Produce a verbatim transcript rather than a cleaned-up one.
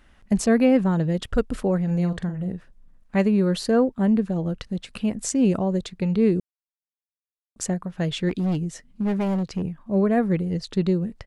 And Sergei Ivanovich put before him the alternative. Either you are so undeveloped that you can't see all that you can do, sacrifice your ease, your vanity, or whatever it is to do it.